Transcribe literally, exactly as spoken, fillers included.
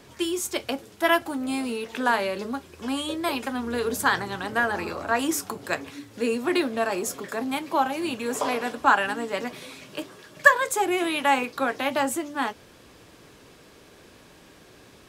At least എത്ര കുഞ്ഞ് വീട്ടിലായാലും മെയിനായിട്ട് നമ്മൾ ഒരു സാധനം കാണും, എന്താണെന്നറിയോ? Rice cooker. ഇവിടെയുണ്ട് റൈസ് കുക്കർ. ഞാൻ കുറേ വീഡിയോസിലായിട്ട് അത് പറയണമെന്ന് വെച്ചാൽ എത്ര ചെറിയ വീടായിക്കോട്ടെ, ഡസൻറ്റ് മാറ്റർ.